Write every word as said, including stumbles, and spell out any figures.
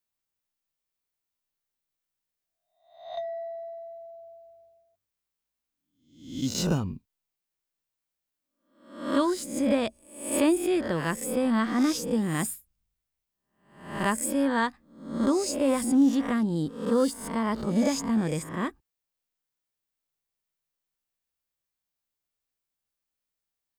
いちばん。教室で先生と学生が話しています。学生はどうして休み時間に教室から飛び出したのですか？